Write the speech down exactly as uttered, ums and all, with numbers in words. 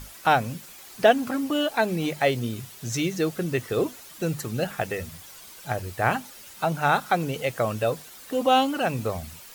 आं दानफ्रोमबो आंनि आयनि जि जौखोन्दोखौ दोनथुमनो हादों आरो दा आंहा आंनि एकाउन्टाव गोबां रां दं।